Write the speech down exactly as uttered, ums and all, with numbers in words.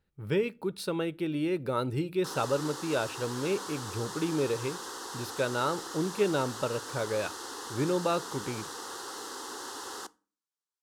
वे कुछ समय के लिए गांधी के साबरमती आश्रम में एक झोपड़ी में रहे, जिसका नाम उनके नाम पर रखा गया, विनोबा कुटीर।